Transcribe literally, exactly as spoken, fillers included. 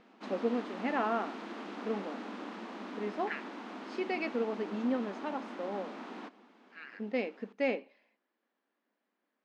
적용을 좀 해라. 그런 거야. 그래서 시댁에 들어가서 이 년을 살았어. 근데 그때